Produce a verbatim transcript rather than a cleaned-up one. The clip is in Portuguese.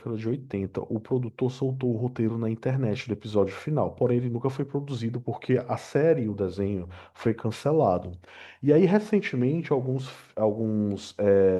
década de oitenta, o produtor soltou o roteiro na internet do episódio final, porém ele nunca foi produzido porque a série e o desenho foi cancelado. E aí, recentemente, alguns, alguns é,